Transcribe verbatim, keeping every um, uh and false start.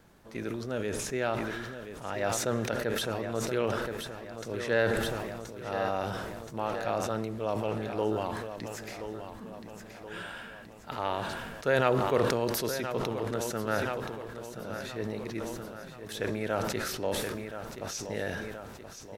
ty různé věci a, a já jsem také přehodnotil to, že a, má kázání byla velmi dlouhá vždycky. A to je na úkor toho, co si potom odneseme, že někdy přemírá těch slov vlastně